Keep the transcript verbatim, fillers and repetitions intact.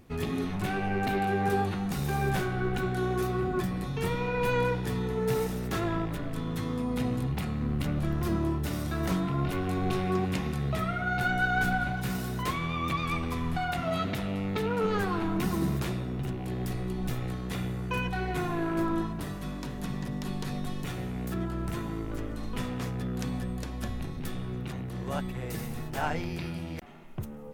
分けない